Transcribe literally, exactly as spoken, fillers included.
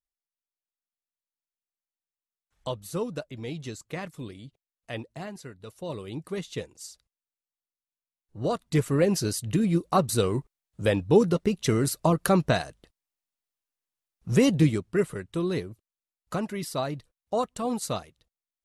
Observe the images carefully and answer the following questions. What differences do you observe when both the pictures are compared? Where do you prefer to live, countryside or townside?